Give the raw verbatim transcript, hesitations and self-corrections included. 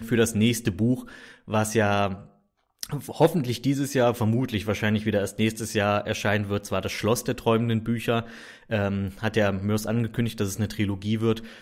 für das nächste Buch, was ja hoffentlich dieses Jahr, vermutlich wahrscheinlich wieder erst nächstes Jahr erscheinen wird, zwar das Schloss der träumenden Bücher, ähm, hat ja Moers angekündigt, dass es eine Trilogie wird